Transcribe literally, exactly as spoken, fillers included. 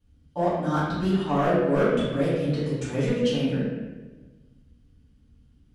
ought not to be hard work to break into the treasure chamber.